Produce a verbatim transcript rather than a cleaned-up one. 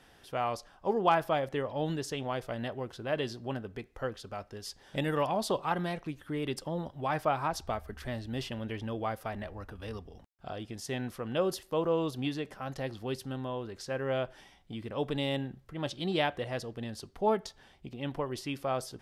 files over Wi-Fi if they're on the same Wi-Fi network. So that is one of the big perks about this. And it'll also automatically create its own Wi-Fi hotspot for transmission when there's no Wi-Fi network available. Uh, you can send from notes, photos, music, contacts, voice memos, et cetera. You can open in pretty much any app that has open in support. You can import receive files to